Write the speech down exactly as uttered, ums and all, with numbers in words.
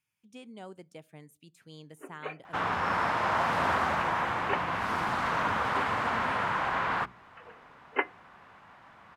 did know the difference between the sound of